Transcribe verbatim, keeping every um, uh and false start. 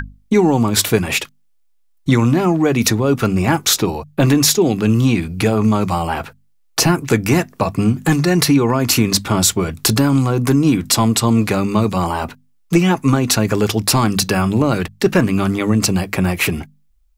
You're almost finished. You're now ready to open the App Store and install the new Go mobile app. Tap the Get button and enter your iTunes password to download the new TomTom Go mobile app. The app may take a little time to download, depending on your internet connection.